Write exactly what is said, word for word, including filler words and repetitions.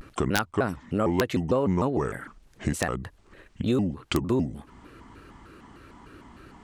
Kanaka, no let you go nowhere, he said. You to boo.